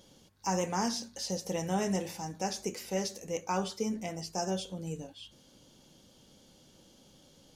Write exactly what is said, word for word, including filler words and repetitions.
Además, se estrenó en el Fantastic Fest de Austin en Estados Unidos.